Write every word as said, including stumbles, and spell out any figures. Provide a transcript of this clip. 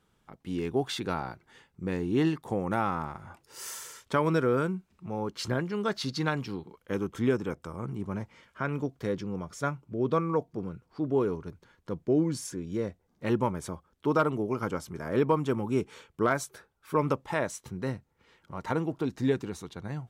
비애곡 시간 매일 코나. 자, 오늘은 뭐 지난주인가 지지난주에도 들려드렸던 이번에 한국 대중음악상 모던록 부문 후보에 오른 The Balls의 앨범에서 또 다른 곡을 가져왔습니다. 앨범 제목이 Blast from the Past인데 어, 다른 곡들 들려드렸었잖아요.